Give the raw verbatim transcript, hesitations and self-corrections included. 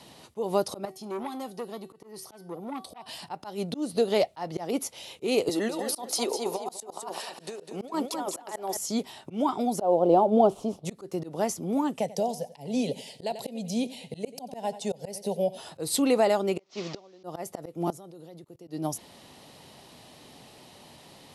pour votre matinée. Moins neuf degrés du côté de Strasbourg, moins trois à Paris, douze degrés à Biarritz. Et le ressenti au vent sera de moins quinze à Nancy, moins onze à Orléans, moins six du côté de Brest, moins quatorze à Lille. L'après-midi, les températures resteront sous les valeurs négatives dans le nord-est avec moins un degré du côté de Nancy.